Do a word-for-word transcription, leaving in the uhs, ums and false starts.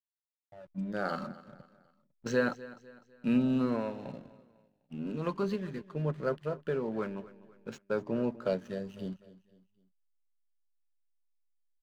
No. O sea, no. No lo consideraría como rap rap, pero bueno, está como casi así.